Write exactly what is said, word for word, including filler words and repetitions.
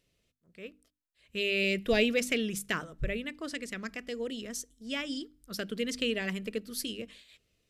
¿Ok? Eh, tú ahí ves el listado, pero hay una cosa que se llama categorías y ahí, o sea, tú tienes que ir a la gente que tú sigues